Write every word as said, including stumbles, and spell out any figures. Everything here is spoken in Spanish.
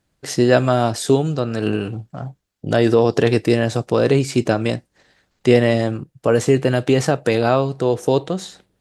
Se llama Zoom, donde el- ah, no hay dos o tres que tienen esos poderes y sí también tienen, por decirte, en la pieza pegado todo fotos